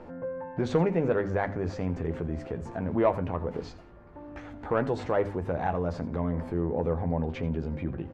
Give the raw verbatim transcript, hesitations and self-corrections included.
There's so many things that are exactly the same today for these kids, and we often talk about this. Parental strife with an adolescent going through all their hormonal changes in puberty.